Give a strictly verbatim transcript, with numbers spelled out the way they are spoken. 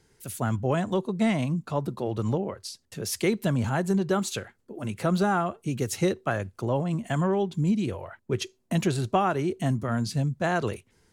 The flamboyant local gang called the Golden Lords. To escape them, he hides in a dumpster. But when he comes out, he gets hit by a glowing emerald meteor, which enters his body and burns him badly.